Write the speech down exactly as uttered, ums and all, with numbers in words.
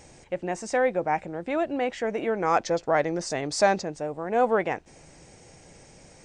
If necessary, go back and review it and make sure that you're not just writing the same sentence over and over again.